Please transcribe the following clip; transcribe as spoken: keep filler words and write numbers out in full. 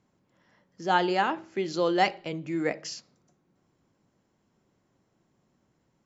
Zalia Frisolac and Durex